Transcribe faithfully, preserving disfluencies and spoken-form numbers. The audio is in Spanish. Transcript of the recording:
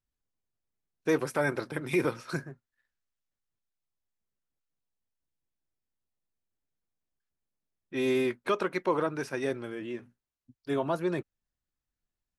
Sí, pues están entretenidos. ¿Y qué otro equipo grande es allá en Medellín? Digo, más bien en...